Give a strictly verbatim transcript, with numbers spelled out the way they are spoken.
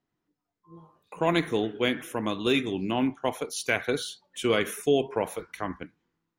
Chronicle went from a legal non-profit status to a for-profit company.